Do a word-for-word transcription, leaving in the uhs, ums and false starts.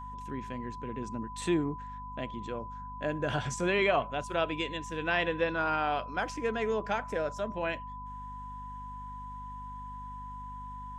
three fingers, but it is number two. Thank you, Joel. And uh, so there you go. That's what I'll be getting into tonight. And then uh, I'm actually going to make a little cocktail at some point.